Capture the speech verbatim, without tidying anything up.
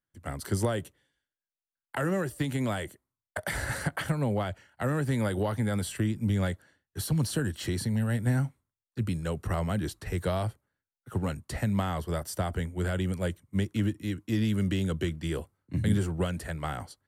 pounds. Cause like, I remember thinking like, I don't know why. I remember thinking like walking down the street and being like, if someone started chasing me right now, it'd be no problem. I just take off. I could run ten miles without stopping, without even like, it even being a big deal. Mm-hmm. I can just run ten miles.